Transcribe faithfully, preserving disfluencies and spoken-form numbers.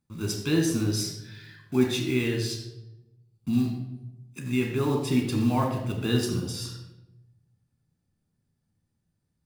this business, which is the ability to market the business.